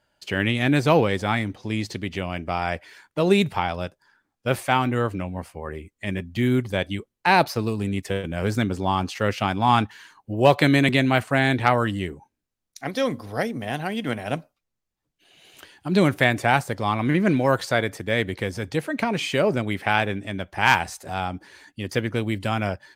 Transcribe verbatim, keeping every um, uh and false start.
journey. And as always, I am pleased to be joined by the lead pilot, the founder of No More forty, and a dude that you absolutely need to know. His name is Lon Stroschein. Lon, welcome in again, my friend. How are you? I'm doing great, man. How are you doing, Adam? I'm doing fantastic, Lon. I'm even more excited today because a different kind of show than we've had in, in the past. Um, you know, typically we've done a